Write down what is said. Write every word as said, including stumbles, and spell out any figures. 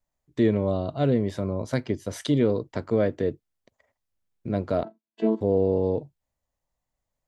っていうのは、ある意味その、さっき言ってたスキルを蓄えて、なんか、こう、